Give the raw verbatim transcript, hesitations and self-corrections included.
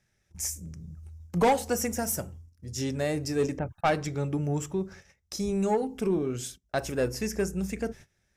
Gosto da sensação de, né, de ele estar fadigando o músculo, que em outras atividades físicas não fica